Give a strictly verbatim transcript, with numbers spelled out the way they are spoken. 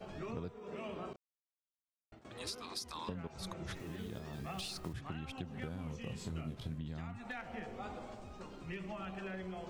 Mně z toho stalo. Ten byl zkouškový a další zkouškový ještě bude, ale to asi hodně předbíhám.